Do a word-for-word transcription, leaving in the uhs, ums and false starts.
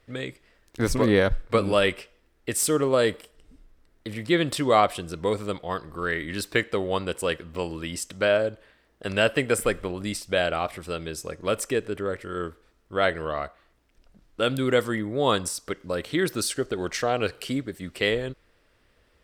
make. This one, yeah. But like, it's sort of like if you're given two options and both of them aren't great, you just pick the one that's like the least bad. And I think that's like the least bad option for them is like, let's get the director of Ragnarok. Let him do whatever he wants, but like, here's the script that we're trying to keep if you can.